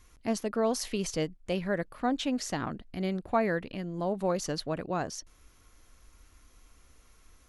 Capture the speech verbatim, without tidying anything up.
As the girls feasted, they heard a crunching sound and inquired in low voices what it was.